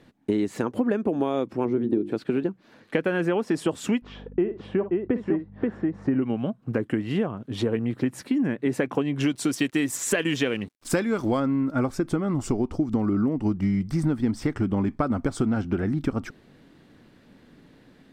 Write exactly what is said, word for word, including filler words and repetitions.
Et c'est un problème pour moi, pour un jeu vidéo, tu vois ce que je veux dire? Katana Zero, c'est sur Switch et sur et P C. P C. C'est le moment d'accueillir Jérémy Kletskin et sa chronique jeux de société. Salut Jérémy. Salut Erwan. Alors cette semaine, on se retrouve dans le Londres du dix-neuvième siècle, dans les pas d'un personnage de la littérature